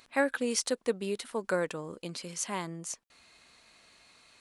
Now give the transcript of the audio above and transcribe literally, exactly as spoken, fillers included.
Heracles took the beautiful girdle into his hands.